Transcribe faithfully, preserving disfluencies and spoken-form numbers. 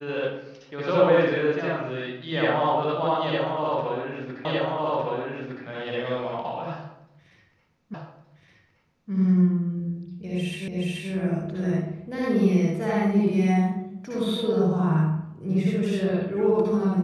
有时候我也觉得这样子一眼望或者望一眼望到头的日子，一眼望到头的日子可能也没有那么好了。嗯，也是也是，对。那你在那边住宿的话，你是不是如果碰到